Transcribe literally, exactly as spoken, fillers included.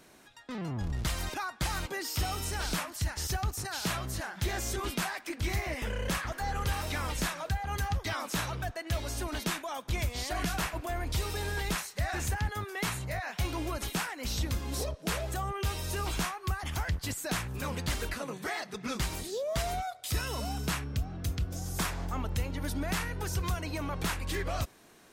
Pop, pop, it's showtime. Showtime. Showtime. Showtime. Guess who's back again? Oh, they don't know. Oh, they don't know. I bet they know as soon as we walk in. Showed up. I'm wearing Cuban links. Yeah. Designer mix. Yeah. Inglewood's finest shoes. Whoop, whoop. Don't look too hard, might hurt yourself. Known to give the color red the blues. Woo, kill 'em. I'm a dangerous man with some money in my pocket. Keep up.